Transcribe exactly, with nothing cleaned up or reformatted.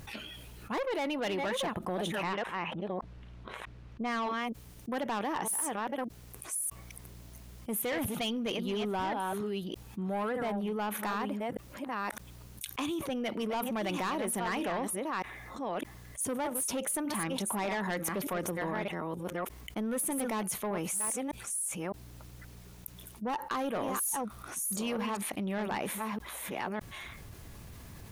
Why would anybody worship a golden calf? Now, what about us? Is there a thing that you love more than you love God? Anything that we love more than God is an idol. So let's take some time to quiet our hearts before the Lord and listen to God's voice. What idols do you have in your life?